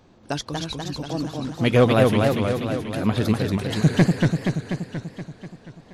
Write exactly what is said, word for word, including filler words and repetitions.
Las cosas me quedo con la de Además es difícil.